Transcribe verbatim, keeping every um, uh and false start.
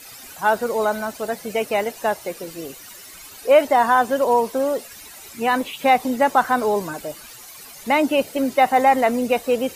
hazır olandan sonra sizə gəlib qaz çəkəcəyik. Ev də hazır oldu, yəni şikayətimizə baxan olmadı. Mən getdim dəfələrlə Mingəçevir